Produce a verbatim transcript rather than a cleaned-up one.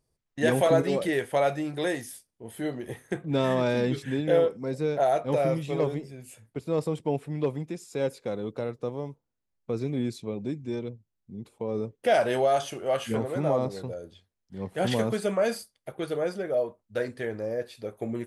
E E é é um filme. falado em quê? Falado em inglês? O filme? Não, é chinês mesmo, É- mas é, Ah, é um tá, filme de pelo menos noventa. isso. Pra você ter noção, tipo, é um filme de noventa e sete, cara. O cara tava fazendo isso, velho. Doideira. Muito foda. Cara, eu acho, eu acho E é um fenomenal, na filmaço. verdade. E é um Eu acho que a filmaço. coisa mais, a coisa mais legal da internet, da comunicação